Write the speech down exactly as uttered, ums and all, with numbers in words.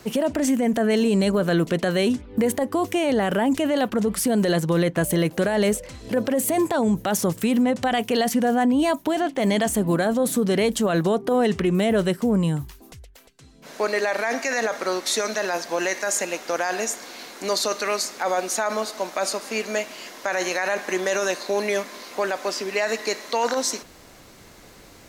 La presidenta del I N E, Guadalupe Tadei, destacó que el arranque de la producción de las boletas electorales representa un paso firme para que la ciudadanía pueda tener asegurado su derecho al voto el primero de junio. Con el arranque de la producción de las boletas electorales, nosotros avanzamos con paso firme para llegar al primero de junio con la posibilidad de que todos y